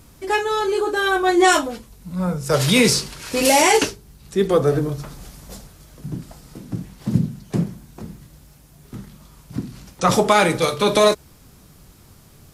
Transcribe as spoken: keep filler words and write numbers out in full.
Κάνω λίγο τα μαλλιά μου. Α, θα βγεις. Τι λες? Τίποτα, τίποτα. Τα έχω πάρει το, το, τώρα.